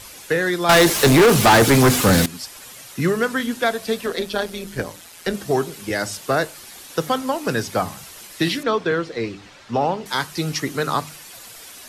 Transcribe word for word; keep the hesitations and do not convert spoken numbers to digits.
fairy lights, and you're vibing with friends. You remember you've got to take your H I V pill. Important, yes, but the fun moment is gone. Did you know there's a long-acting treatment option?